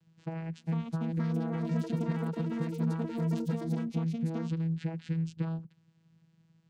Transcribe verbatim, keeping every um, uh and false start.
Transactions down.